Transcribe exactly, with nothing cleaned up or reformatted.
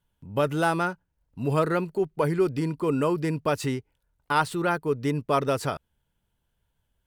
बदलामा, मुहर्रमको पहिलो दिनको नौ दिनपछि आसुराको दिन पर्दछ।